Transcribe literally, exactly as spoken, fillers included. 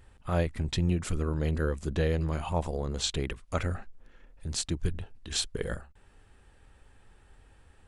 I continued for the remainder of the day in my hovel in a state of utter and stupid despair.